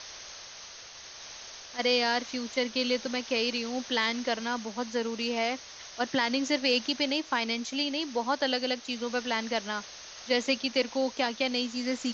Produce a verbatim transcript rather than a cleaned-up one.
अरे यार, फ्यूचर के लिए तो मैं कह ही रही हूँ, प्लान करना बहुत जरूरी है। और प्लानिंग सिर्फ एक ही पे नहीं, फाइनेंशियली नहीं, बहुत अलग अलग चीजों पे प्लान करना। जैसे कि तेरे को क्या क्या नई चीजें